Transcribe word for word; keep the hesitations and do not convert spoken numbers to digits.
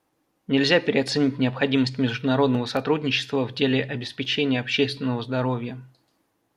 Нельзя переоценить необходимость международного сотрудничества в деле обеспечения общественного здоровья.